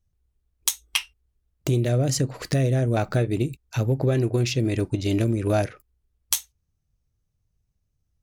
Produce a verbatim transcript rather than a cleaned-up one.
Tindabaase kukutahira aha rwakabiri ahabw'okuba nibwo nshemereire kugyenda omu irwariro.